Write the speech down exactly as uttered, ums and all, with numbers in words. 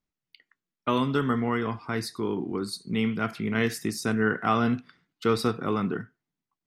Ellender Memorial High School was named after United States Senator Allen Joseph Ellender.